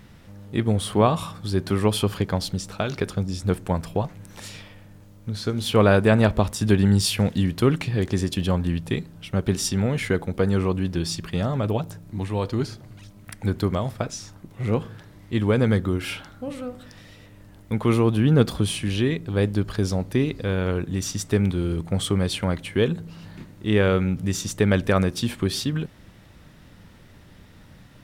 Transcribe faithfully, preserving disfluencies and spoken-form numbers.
Et bonsoir, vous êtes toujours sur Fréquence Mistral quatre-vingt-dix-neuf point trois. Nous sommes sur la dernière partie de l'émission I U Talk avec les étudiants de l'I U T. Je m'appelle Simon et je suis accompagné aujourd'hui de Cyprien à ma droite. Bonjour à tous. De Thomas en face. Bonjour. Et Louane à ma gauche. Bonjour. Donc aujourd'hui, notre sujet va être de présenter euh, les systèmes de consommation actuels et euh, des systèmes alternatifs possibles.